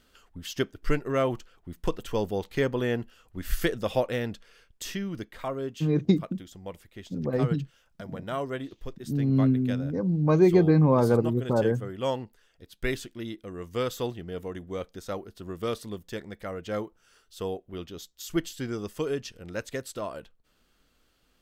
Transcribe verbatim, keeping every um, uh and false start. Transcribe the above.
We've stripped the printer out, we've put the twelve volt cable in, we've fitted the hot end to the carriage, we've had to do some modifications to the carriage, and we're now ready to put this thing back together. So this is not going to take very long. It's basically a reversal. You may have already worked this out. It's a reversal of taking the carriage out. So we'll just switch to the other footage and let's get started.